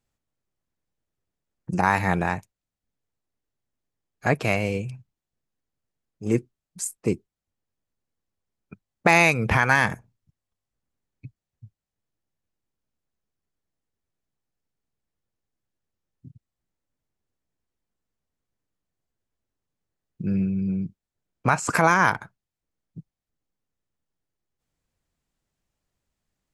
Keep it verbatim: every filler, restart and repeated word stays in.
ได้ฮะได้โอเคลิปสติกแป้งทาหน้าอืมมัสคาร่า